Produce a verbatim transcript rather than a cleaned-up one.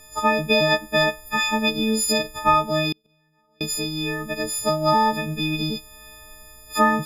I get that I haven't used it probably. It's a year, but it's still alive and beauty. From